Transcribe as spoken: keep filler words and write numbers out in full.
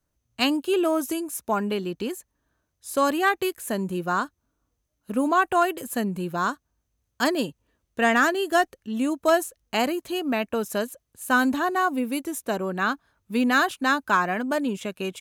Ankylosing spondylitis, psoriatic સંધિવા, રુમાટોઈડ સંધિવા અને પ્રણાલીગત lupus erythematosus સાંધાના વિવિધ સ્તરોના વિનાશના કારણ બની શકે છે.